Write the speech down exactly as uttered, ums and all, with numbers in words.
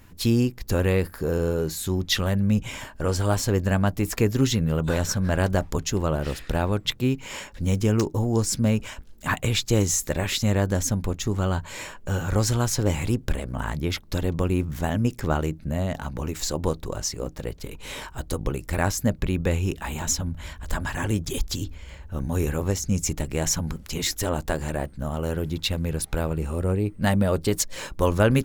tí, ktoré e, sú členmi rozhlasovej dramatickej družiny, lebo ja som rada počúvala rozprávočky v nedeľu o ôsmej a ešte strašne rada som počúvala rozhlasové hry pre mládež, ktoré boli veľmi kvalitné a boli v sobotu asi o tretej. A to boli krásne príbehy a ja som, a tam hrali deti, moji rovesníci, tak ja som tiež chcela tak hrať, no ale rodičia mi rozprávali horory, najmä otec bol veľmi